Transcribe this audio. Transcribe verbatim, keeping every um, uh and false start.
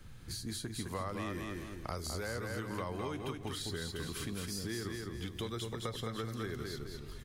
Isso equivale a zero vírgula oito por cento do financeiro de todas as exportações brasileiras.